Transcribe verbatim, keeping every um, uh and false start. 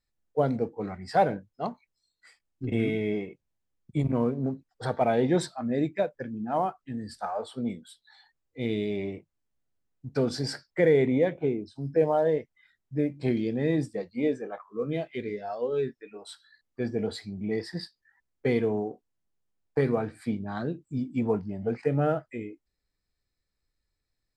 cuando colonizaron, ¿no? Uh-huh. eh, y no, no, o sea, para ellos América terminaba en Estados Unidos. Eh, entonces creería que es un tema de, de, que viene desde allí, desde la colonia, heredado desde los, desde los ingleses, pero, pero al final, y, y volviendo al tema, eh,